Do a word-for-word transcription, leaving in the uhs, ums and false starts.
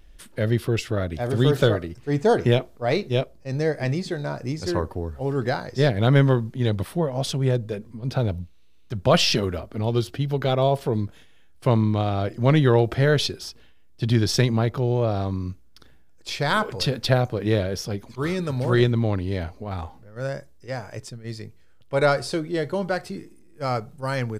Every first Friday, Every three thirty. three thirty, yep. Right? Yep. And they're and these are not these That's are hardcore. older guys. Yeah, and I remember, you know, before also we had that one time the, the bus showed up and all those people got off from from uh, one of your old parishes to do the Saint Michael um, chapel. Ch chaplet, yeah. It's like three in the morning. Three in the morning, yeah. Wow. Remember that? Yeah, it's amazing. But uh, so yeah, going back to uh, Ryan with